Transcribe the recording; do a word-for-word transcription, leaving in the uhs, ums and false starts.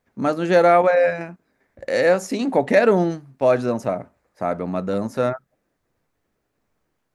Mas no geral é, é assim, qualquer um pode dançar, sabe? É uma dança.